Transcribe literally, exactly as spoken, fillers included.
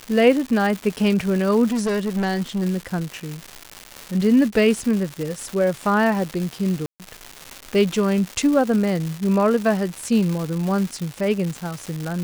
Late at night they came to an old deserted mansion in the country, and in the basement of this, where a fire had been kindled, they joined two other men whom Oliver had seen more than once in Fagin's house in London.